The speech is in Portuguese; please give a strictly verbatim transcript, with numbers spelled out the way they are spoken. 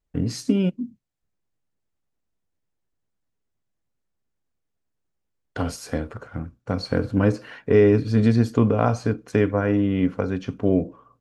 Aí sim, tá certo, cara, tá certo. Mas é, você disse estudar, você, você vai fazer tipo.